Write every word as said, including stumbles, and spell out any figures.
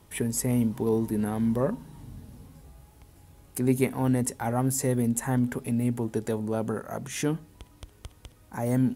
option saying build the number. Clicking on it around seven times to enable the developer option. I am